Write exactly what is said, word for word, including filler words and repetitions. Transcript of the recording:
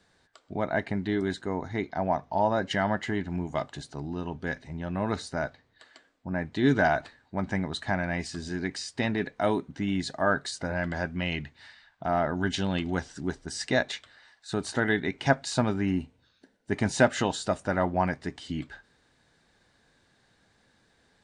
what I can do is go, hey, I want all that geometry to move up just a little bit. And you'll notice that when I do that, one thing that was kind of nice is it extended out these arcs that I had made uh, originally with, with the sketch. So it started, it kept some of the, the conceptual stuff that I wanted to keep.